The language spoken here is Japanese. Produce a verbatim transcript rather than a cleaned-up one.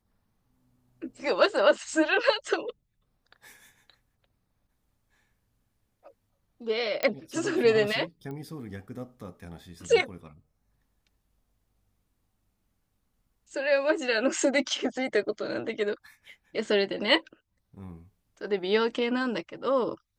てか、わざわざするなと思って。で、え、そそれでね、の話キャミソール逆だったって話するのこれから？それはマジであの素で気づいたことなんだけど。いや、それでね、うん。それで美容系なんだけど、